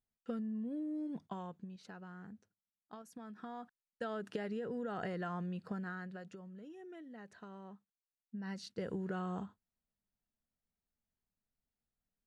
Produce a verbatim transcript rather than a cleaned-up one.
چون موم آب می شوند. آسمان‌ها دادگری او را اعلام می کنند و جمله ملت‌ها مجد او را.